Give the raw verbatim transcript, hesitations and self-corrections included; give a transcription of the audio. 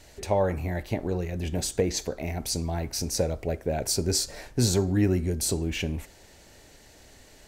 guitar in here. I can't really, there's no space for amps and mics and setup like that. So this, this is a really good solution.